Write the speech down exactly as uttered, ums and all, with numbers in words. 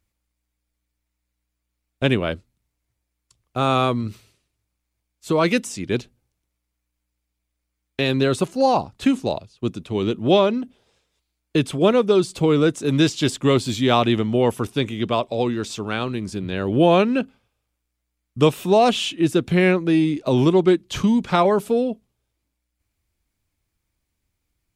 Anyway, um, so I get seated, and there's a flaw, two flaws with the toilet. One, it's one of those toilets, and this just grosses you out even more for thinking about all your surroundings in there. One, the flush is apparently a little bit too powerful.